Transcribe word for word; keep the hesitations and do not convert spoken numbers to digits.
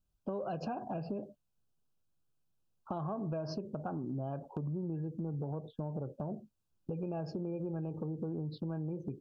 तो अच्छा ऐसे, हाँ हाँ, वैसे पता मैं खुद भी म्यूजिक में बहुत शौक रखता हूँ, लेकिन ऐसे नहीं है कि मैंने कभी कोई इंस्ट्रूमेंट नहीं सीखा।